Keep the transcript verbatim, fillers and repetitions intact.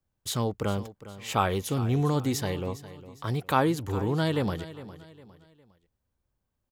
सा उपरांत शाळेचो निमणो दीस आयलो आनी काळीज भरून आयलें म्हाजें.